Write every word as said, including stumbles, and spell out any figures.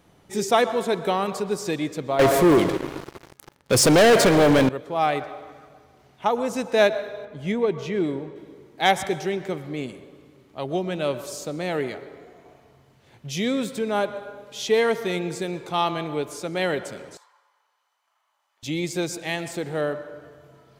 His disciples had gone to the city to buy food. The Samaritan woman replied, "How is it that you, a Jew, ask a drink of me, a woman of Samaria? Jews do not share things in common with Samaritans." Jesus answered her,